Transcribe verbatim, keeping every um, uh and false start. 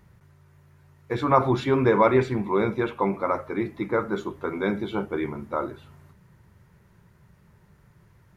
Es una fusión de varias influencias con características de sus tendencias experimentales.